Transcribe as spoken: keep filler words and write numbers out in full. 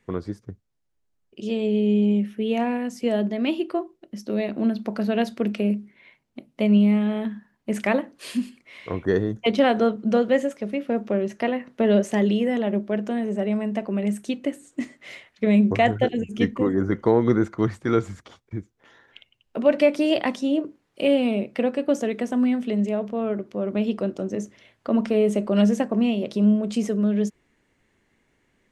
conociste? Eh, fui a Ciudad de México, estuve unas pocas horas porque tenía escala. Ok, De hecho, las do- dos veces que fui fue por escala, pero salí del aeropuerto necesariamente a comer esquites, que me encantan los qué esquites. curioso, ¿cómo descubriste los esquites? Porque aquí, aquí eh, creo que Costa Rica está muy influenciado por, por México, entonces como que se conoce esa comida y aquí muchísimos